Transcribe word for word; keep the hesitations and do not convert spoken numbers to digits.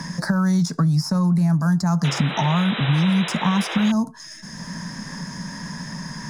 courage, or you so damn burnt out that you are willing to ask for help,